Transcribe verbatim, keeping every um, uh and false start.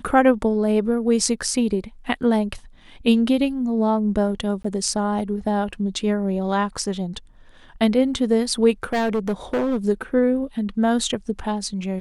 incredible labor, we succeeded, at length, in getting the longboat over the side without material accident, and into this we crowded the whole of the crew and most of the passengers.